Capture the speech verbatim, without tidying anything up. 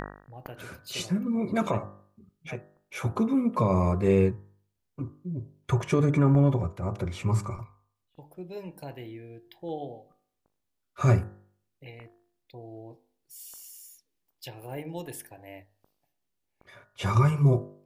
またちょっと違う。ちなみになんか、食文化で特徴的なものとかってあったりしますか？食文化で言うと、はい。えーっと、すじゃがいもですかね。じゃがいも。